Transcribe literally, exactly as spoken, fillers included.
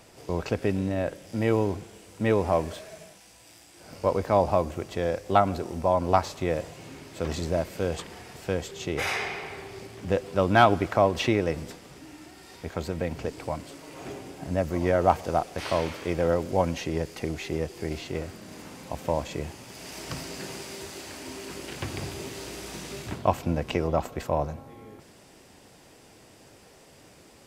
We're clipping uh, mule, mule hogs, what we call hogs, which are lambs that were born last year. So this is their first, first shear. They'll now be called shearlings because they've been clipped once. And every year after that they're called either a one shear, two shear, three shear or four shear. Often they're killed off before then.